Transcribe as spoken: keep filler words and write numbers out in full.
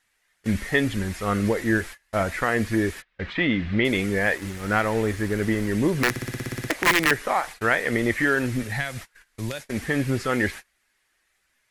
impingements on what you're uh, trying to achieve, meaning that, you know, not only is it going to be in your movement, but in your thoughts, right? I mean, if you have less impingements on your